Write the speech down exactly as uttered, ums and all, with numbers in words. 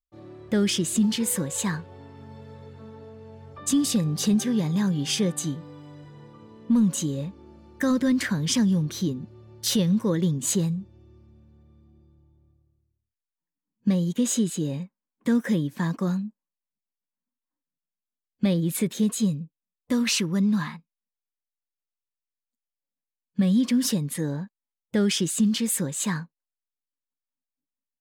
都是心之所向。精选全球原料与设计，梦洁高端床上用品全国领先。每一个细节都可以发光，每一次贴近都是温暖，每一种选择都是心之所向。